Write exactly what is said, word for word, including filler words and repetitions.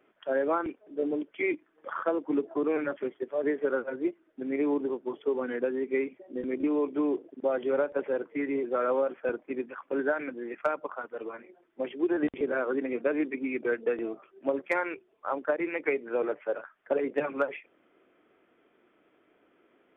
طالبان د ملکی خلکو له کورونو په استفاده سره راځي د ملي اردو په پوسټو باندې ډزې کوي د ملي اردو باجوړه سرتیري زړور سرتیري د خپل ځان د دفاع په خاطر باندې مجبور دي چې دا غوډه نه ډزې بګي په ډزې وکړي ملکان همکاري نه کوي د دولت سره کله ایجاب لاشي